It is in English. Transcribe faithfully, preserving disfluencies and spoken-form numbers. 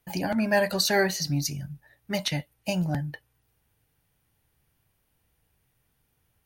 at the Army Medical Services Museum, Mytchett, England.